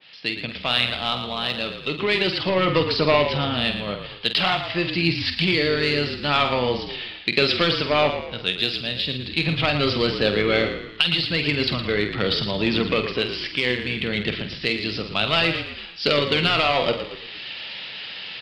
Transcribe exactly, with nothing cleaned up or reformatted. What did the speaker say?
So you can find online of the greatest horror books of all time, or the top fifty scariest novels. Because first of all, as I just mentioned, you can find those lists everywhere. I'm just making this one very personal. These are books that scared me during different stages of my life, so they're not all...